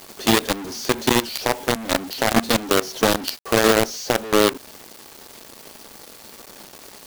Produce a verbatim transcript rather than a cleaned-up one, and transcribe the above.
appeared in the city, shopping and chanting their strange prayers. Several